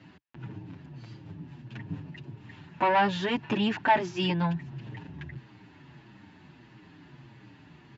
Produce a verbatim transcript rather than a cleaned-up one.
Положи три в корзину.